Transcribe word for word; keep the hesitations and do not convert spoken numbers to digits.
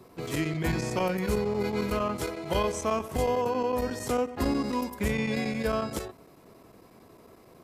De imensa e una, vossa força tudo cria.